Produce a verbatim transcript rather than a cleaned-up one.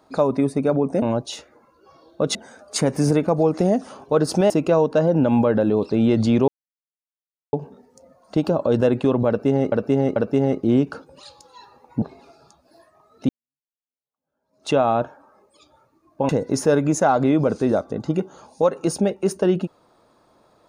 रेखा होती है उसे क्या बोलते हैं, पाँच और क्षैतिज रेखा बोलते हैं। और इसमें से क्या होता है, नंबर डले होते हैं, ये जीरो, ठीक है, और इधर की ओर बढ़ते हैं बढ़ते हैं बढ़ते हैं एक, तीन, चार, पाँच, इस तरीके से आगे भी बढ़ते जाते हैं, ठीक है। और इसमें इस तरीके